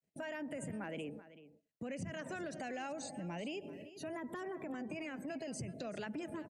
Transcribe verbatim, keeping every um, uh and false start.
Farantes en Madrid. Por esa razón, los tablaos de Madrid son la tabla que mantiene a flote el sector, la pieza